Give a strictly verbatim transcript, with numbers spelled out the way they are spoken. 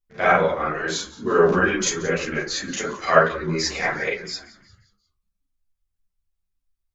battle honors were awarded to regiments who took part in these campaigns.